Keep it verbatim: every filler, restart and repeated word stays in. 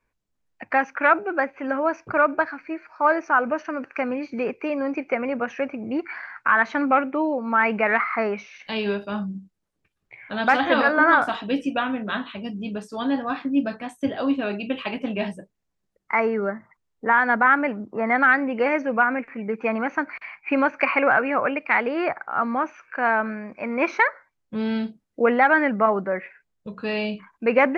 كسكراب، بس اللي هو سكراب خفيف خالص على البشرة، ما بتكمليش دقيقتين وانتي بتعملي بشرتك بيه، علشان برضو ما يجرحهاش. ايوه فاهم. انا بس بصراحه ده لما اللي بكون مع انا. صاحبتي بعمل معاها الحاجات دي، بس وانا لوحدي بكسل قوي فبجيب الحاجات الجاهزه. ايوه. لا انا بعمل، يعني انا عندي جاهز وبعمل في البيت. يعني مثلا في ماسك حلو قوي هقولك عليه، ماسك آم، النشا امم. واللبن البودر. اوكي. بجد